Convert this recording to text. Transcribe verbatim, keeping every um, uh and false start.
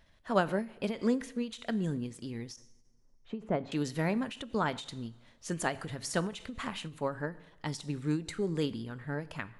However, it at length reached Amelia's ears. She said she was very much obliged to me, since I could have so much compassion for her as to be rude to a lady on her account.